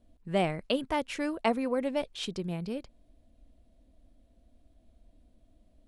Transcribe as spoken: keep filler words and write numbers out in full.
There, ain't that true, every word of it?" she demanded.